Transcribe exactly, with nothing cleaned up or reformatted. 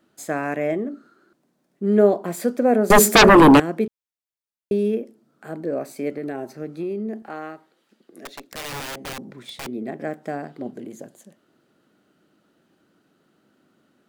sáren. No a sotva rozestavili nábytky a bylo asi jedenáct hodin a říkala najednou bušení na data, mobilizace.